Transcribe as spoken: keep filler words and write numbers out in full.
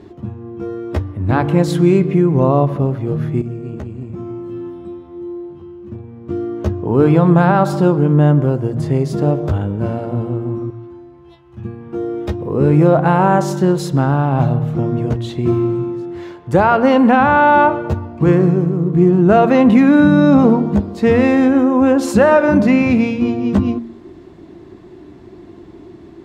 and I can't sweep you off of your feet. Will your mouth still remember the taste of my love? Will your eyes still smile from your cheeks? Darling, I will be loving you till we're seventy.